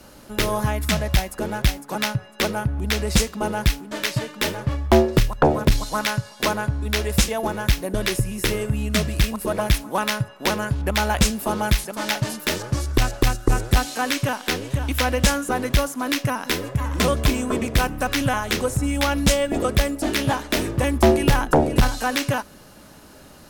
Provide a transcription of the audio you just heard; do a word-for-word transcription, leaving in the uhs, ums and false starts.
No hide for the tights, gonna, gonna, gonna. We know the shake mana, we know the shake mana. Wanna, wanna, we know the fear wanna. They know the see say we know be in for that. Wanna, wanna, them all are informants, them all are informants. Kalika, if I the dance I the just manica. No key we be caterpillar. You go see one day we go ten to killer, ten to killer. Kalika.